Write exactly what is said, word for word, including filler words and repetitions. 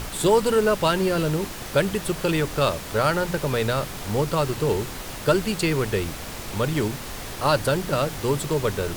సోదరుల పానీయాలను కంటి చుక్కల యొక్క ప్రాణాంతకమైన మోతాదుతో కల్తీ చేయబడ్డాయి మరియు ఆ జంట దోచుకోబడ్డారు.